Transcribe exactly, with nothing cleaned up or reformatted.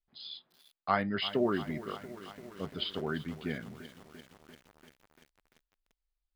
I'm your story weaver. Let the story begin.